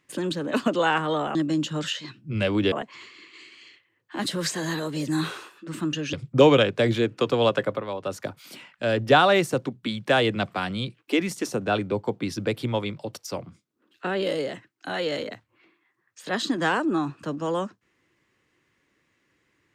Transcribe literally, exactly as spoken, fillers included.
Myslím, že neodláhlo a nebude nič horšie. Nebude. Ale... A čo už sa dá robiť, no? Dúfam, že už... Dobre, takže toto bola taká prvá otázka. Ďalej sa tu pýta jedna pani, kedy ste sa dali dokopy s Beckymovým otcom? A je, je, a je, je. Strašne dávno to bolo.